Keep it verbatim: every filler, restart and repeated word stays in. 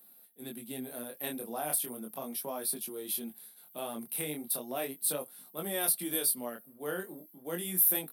in the beginning, uh, end of last year when the Peng Shuai situation um, came to light. So let me ask you this, Mark. Where where do you think